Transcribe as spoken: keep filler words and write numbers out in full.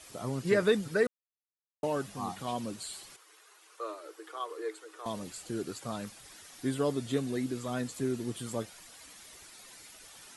I want to yeah, they they hard from the comics, uh, the comic the X-Men comics too at this time. These are all the Jim Lee designs too, which is like